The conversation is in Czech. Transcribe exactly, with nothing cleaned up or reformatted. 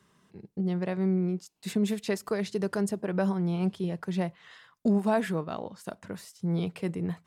nevravím nič. Tuším, že v Česku ešte dokonca prebehol nejaký, akože uvažovalo sa proste niekedy nad